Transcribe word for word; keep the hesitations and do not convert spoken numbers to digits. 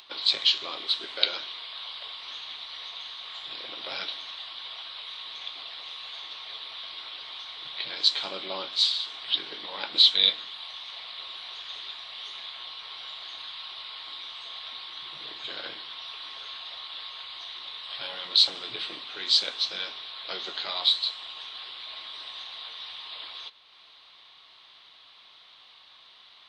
That textured line looks a bit better. Yeah, not bad. Okay, it's coloured lights, gives it a bit more atmosphere. Okay. Play around with some of the different presets there. Overcast.